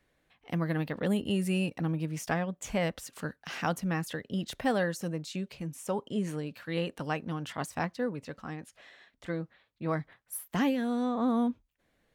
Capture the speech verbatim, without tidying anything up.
And we're going to make it really easy. And I'm going to give you style tips for how to master each pillar so that you can so easily create the like, know, and trust factor with your clients through your style.